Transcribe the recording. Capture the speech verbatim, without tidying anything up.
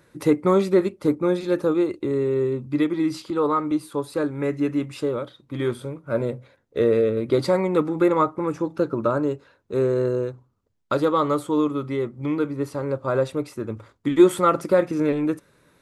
Teknoloji dedik. Teknolojiyle tabii e, birebir ilişkili olan bir sosyal medya diye bir şey var biliyorsun. Hani e, geçen gün de bu benim aklıma çok takıldı. Hani e, acaba nasıl olurdu diye bunu da bir de seninle paylaşmak istedim. Biliyorsun artık herkesin elinde